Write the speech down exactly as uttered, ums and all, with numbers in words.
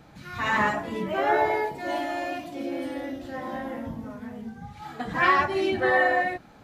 Happy birthday, dear Caroline. Happy birthday.